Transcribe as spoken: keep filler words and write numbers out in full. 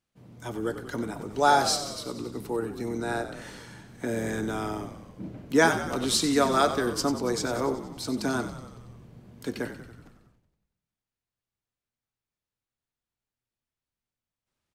I have a record coming out with Blast, so I'm looking forward to doing that. And uh, yeah, I'll just see y'all out there at some place, I hope, sometime. Take care.